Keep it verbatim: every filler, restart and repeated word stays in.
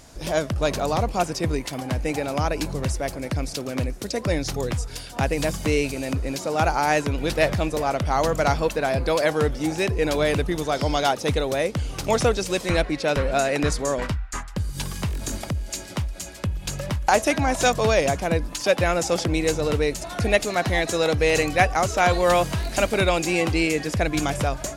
have like a lot of positivity coming, I think, and a lot of equal respect when it comes to women, particularly in sports. I think that's big, and, and it's a lot of eyes, and with that comes a lot of power, but I hope that I don't ever abuse it in a way that people's like, oh my God, take it away. More so just lifting up each other uh, in this world. I take myself away. I kind of shut down the social medias a little bit, connect with my parents a little bit, and that outside world, kind of put it on D and D and just kind of be myself.